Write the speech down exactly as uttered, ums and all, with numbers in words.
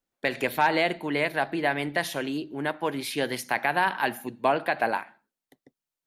Pel que fa a l'Hèrcules ràpidament assolí una posició destacada al futbol català.